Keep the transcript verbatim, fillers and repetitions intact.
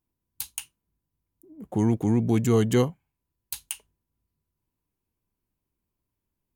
Kùrukùru bojú ọjọ́.